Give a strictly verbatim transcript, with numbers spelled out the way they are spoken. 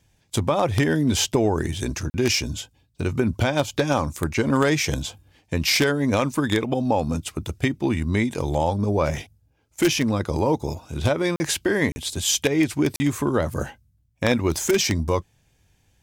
It's about hearing the stories and traditions that have been passed down for generations and sharing unforgettable moments with the people you meet along the way. Fishing like a local is having an experience that stays with you forever. And with FishingBook,